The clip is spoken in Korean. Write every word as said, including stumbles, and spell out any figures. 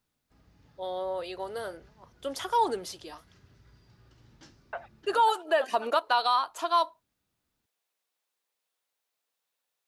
어, 이거는 좀 차가운 음식이야. 뜨거운데 담갔다가 차갑,